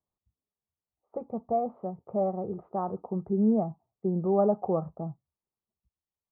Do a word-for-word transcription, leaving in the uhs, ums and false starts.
Secapescha ch'era il star da cumpignia vegn buc ella cuorta.